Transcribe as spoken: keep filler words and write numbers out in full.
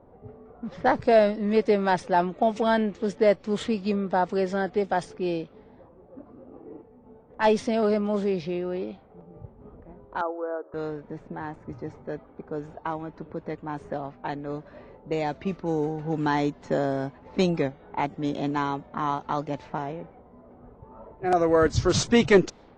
Ça que je mette masse là, je comprends tous les tout filles qui me pas présenter parce que Haïtien aurait mauvais jeu, oui. I wear the, this mask just that because I want to protect myself. I know there are people who might uh, finger at me and I'll, I'll, I'll get fired. In other words, for speaking